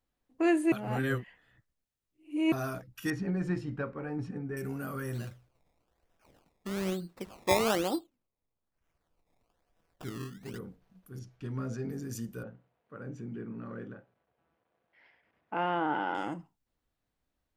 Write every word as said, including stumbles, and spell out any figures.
Pues sí. A ver, ah, ¿qué se necesita para encender una vela? Mm, pues fuego, ¿no? Sí, pero pues, ¿qué más se necesita para encender una vela? Ah.